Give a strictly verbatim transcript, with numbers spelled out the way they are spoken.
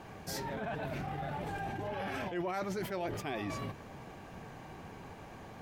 How does it feel like Taze?